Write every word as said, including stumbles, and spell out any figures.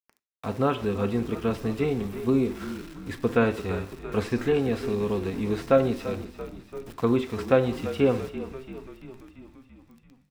однажды, в один прекрасный день, вы испытаете просветление своего рода, и вы станете, в кавычках, станете тем,